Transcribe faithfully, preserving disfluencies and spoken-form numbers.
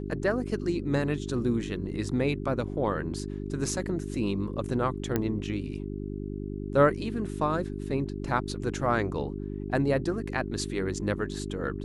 A delicately managed allusion is made by the horns to the second theme of the Nocturne in G. There are even five faint taps of the triangle, and the idyllic atmosphere is never disturbed.